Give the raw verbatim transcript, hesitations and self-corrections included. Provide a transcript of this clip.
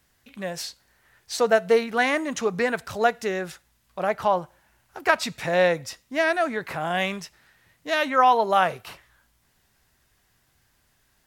weakness so that they land into a bin of collective, what I call, I've got you pegged. Yeah, I know you're kind. Yeah, you're all alike.